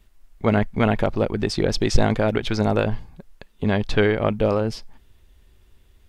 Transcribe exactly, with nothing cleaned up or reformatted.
when I when I couple it with this U S B sound card, which was another, you know, two odd dollars.